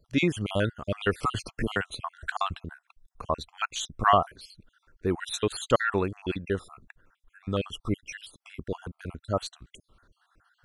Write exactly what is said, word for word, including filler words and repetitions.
These men, on their first appearance on the continent, caused much surprise. They were so startlingly different from those creatures the people had been accustomed to.